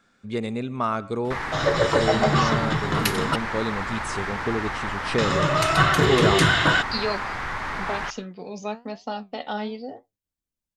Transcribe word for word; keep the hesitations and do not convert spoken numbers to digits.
Viene nel macro con, come dire, con poi le notizie, con quello che ci succede. Ora Yok. Bak şimdi bu uzak mesafe ayrı.